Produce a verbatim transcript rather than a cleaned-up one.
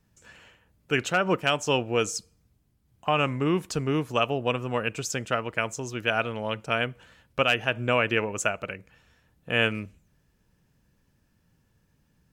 The tribal council was on a move-to-move level, one of the more interesting tribal councils we've had in a long time, but I had no idea what was happening. And